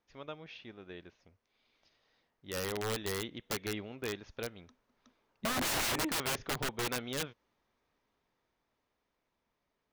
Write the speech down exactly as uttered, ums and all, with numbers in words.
em cima da mochila dele, assim. E aí eu olhei e peguei um deles pra mim. E foi a única vez que eu roubei na minha vida.